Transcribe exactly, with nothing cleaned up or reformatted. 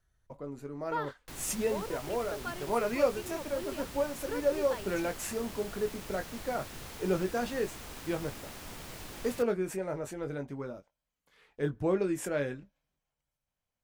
Cuando el ser humano siente amor, temor a Dios, etcétera, entonces puede servir a Dios, pero en la acción concreta y práctica, en los detalles, Dios no está. Esto es lo que decían las naciones de la antigüedad. El pueblo de Israel